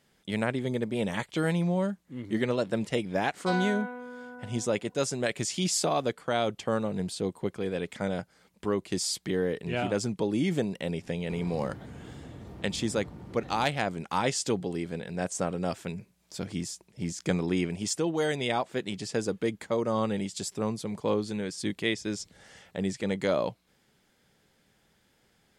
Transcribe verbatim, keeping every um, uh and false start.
you're not even going to be an actor anymore? Mm-hmm. You're going to let them take that from you? And he's like, it doesn't matter, because he saw the crowd turn on him so quickly that it kind of broke his spirit, and yeah. he doesn't believe in anything anymore. And she's like, but I haven't. I still believe in it, and that's not enough. And so he's he's going to leave. And he's still wearing the outfit, and he just has a big coat on, and he's just thrown some clothes into his suitcases, and he's going to go.